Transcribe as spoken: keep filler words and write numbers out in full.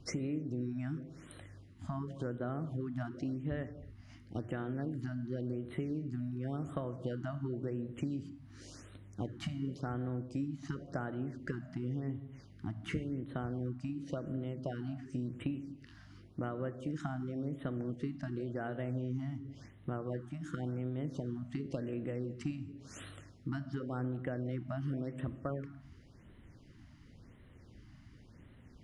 से दुनिया खौफज़दा हो जाती है। अचानक ज़लज़ले से दुनिया खौफज़दा हो गई थी। अच्छे इंसानों की सब तारीफ़ करते हैं। अच्छे इंसानों की सब ने तारीफ़ की थी। बावर्ची खाने में समोसे तले जा रहे हैं। बावर्ची खाने में समोसे तले गए थे। बदज़ुबानी करने पर हमें थप्पड़